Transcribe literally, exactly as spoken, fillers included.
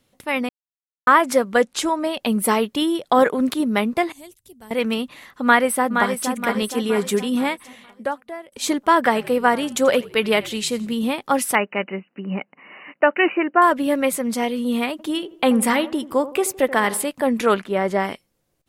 आज बच्चों में एंजाइटी और उनकी मेंटल हेल्थ के बारे में हमारे साथ बातचीत करने के लिए जुड़ी हैं डॉक्टर शिल्पा गायकवाड़ी, जो एक पीडियाट्रिशियन भी हैं और साइकेट्रिस्ट भी हैं। डॉक्टर शिल्पा अभी हमें समझा रही हैं कि एंजाइटी को किस प्रकार से कंट्रोल किया जाए।